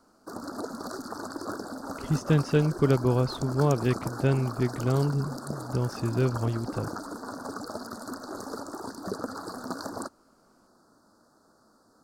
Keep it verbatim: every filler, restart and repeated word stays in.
Christensen collabora souvent avec Dan Wegland dans ses œuvres en Utah.